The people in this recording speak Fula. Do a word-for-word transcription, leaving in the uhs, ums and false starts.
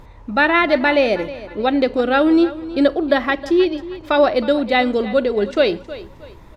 barade balere wonde ko rawni ina udda ha tiiɗi fawa e dow jaygol boɗewol coyi